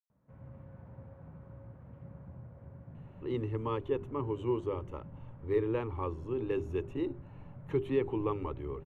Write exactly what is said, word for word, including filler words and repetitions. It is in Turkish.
İnhimak etme huzuzata, verilen hazzı, lezzeti kötüye kullanma diyor.